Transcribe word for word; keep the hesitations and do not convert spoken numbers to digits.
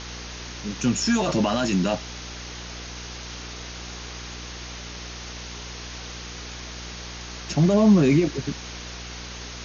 좀 수요가 더 많아진다. 정답 한번 얘기해보세요.